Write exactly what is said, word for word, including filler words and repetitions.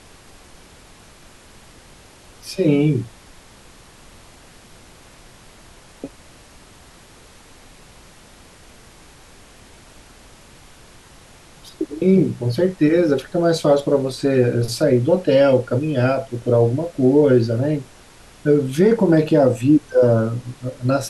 Sim, sim, com certeza. Fica mais fácil para você sair do hotel, caminhar, procurar alguma coisa, né? Ver como é que é a vida na